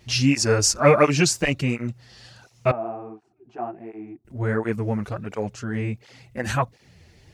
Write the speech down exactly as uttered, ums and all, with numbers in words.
Jesus. I, I was just thinking of John eight, where we have the woman caught in adultery, and how